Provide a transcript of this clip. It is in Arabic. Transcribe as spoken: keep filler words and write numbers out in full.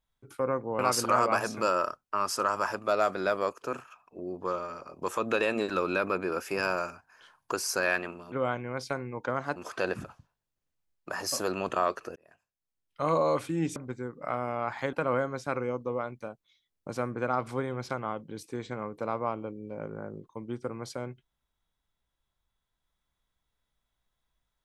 تتفرج انا والعب الصراحة اللعبة بحب احسن؟ انا الصراحة بحب العب اللعبة اكتر، وبفضل يعني لو اللعبة بيبقى فيها قصة يعني م- لو يعني مثلا وكمان حتى مختلفة، بحس اه بالمتعة اكتر يعني. اه في ساعات بتبقى حتى لو هي مثلا رياضة بقى، انت مثلا بتلعب فولي مثلا على البلاي ستيشن او بتلعبها على ال- ال- الكمبيوتر مثلا.